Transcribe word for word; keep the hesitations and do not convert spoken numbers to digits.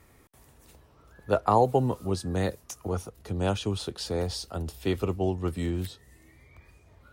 The album was met with commercial success and favorable reviews.